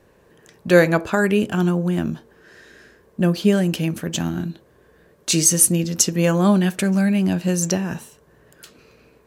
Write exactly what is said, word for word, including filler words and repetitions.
during a party on a whim. No healing came for John. Jesus needed to be alone after learning of his death.